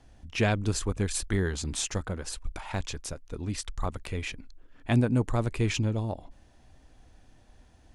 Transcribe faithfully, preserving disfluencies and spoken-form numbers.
jabbed us with their spears and struck at us with the hatchets at the least provocation, and at no provocation at all.